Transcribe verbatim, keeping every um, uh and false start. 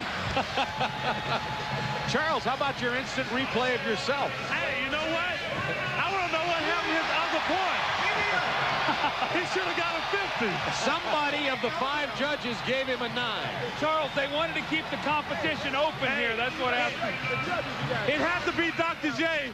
Charles, how about your instant replay of yourself? Hey, you know what? I want to know what happened to his other point. He should have got a fifty. Somebody of the five judges gave him a nine. Charles, they wanted to keep the competition open hey, here. That's what happened. It had to be Doctor J.